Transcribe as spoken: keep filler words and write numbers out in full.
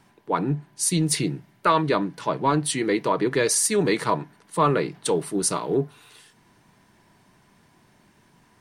揾先前擔任台灣駐美代表嘅蕭美琴返嚟做副手。